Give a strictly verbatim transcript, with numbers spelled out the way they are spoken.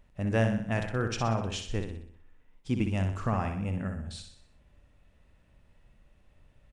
and then, at her childish pity, he began crying in earnest.